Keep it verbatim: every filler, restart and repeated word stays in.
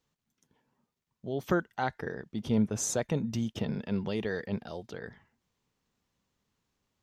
Wolfert Acker became the second deacon and later an elder.